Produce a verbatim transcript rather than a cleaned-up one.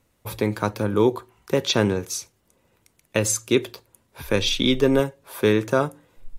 auf den Katalog der Channels. Es gibt verschiedene Filter,